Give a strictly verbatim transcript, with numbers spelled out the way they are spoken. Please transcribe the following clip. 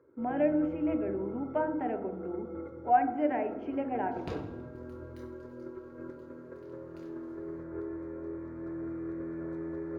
ಮರಳು ಶಿಲೆಗಳು ರೂಪಾಂತರಗೊಂಡು ಕ್ವಾರ್ಟ್ಜರೈಟ್ ಶಿಲೆಗಳಾಗಿವೆ.